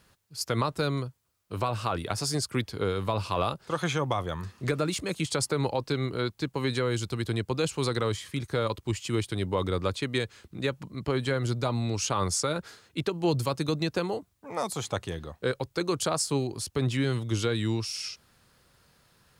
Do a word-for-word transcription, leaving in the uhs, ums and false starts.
z tematem Valhalli, Assassin's Creed Valhalla. Trochę się obawiam. Gadaliśmy jakiś czas temu o tym, ty powiedziałeś, że tobie to nie podeszło, zagrałeś chwilkę, odpuściłeś, to nie była gra dla ciebie. Ja p- powiedziałem, że dam mu szansę i to było dwa tygodnie temu? No, coś takiego. Od tego czasu spędziłem w grze już